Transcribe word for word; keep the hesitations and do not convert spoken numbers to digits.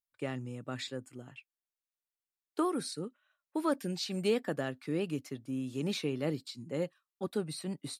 gelmeye başladılar. Doğrusu Huvat'ın şimdiye kadar köye getirdiği yeni şeyler içinde otobüsün üstü